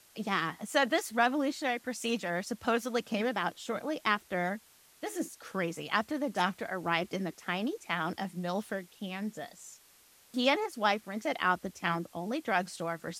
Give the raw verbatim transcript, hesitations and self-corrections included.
Yeah. So this revolutionary procedure supposedly came about shortly after, this is crazy, after the doctor arrived in the tiny town of Milford, Kansas. He and his wife rented out the town's only drugstore for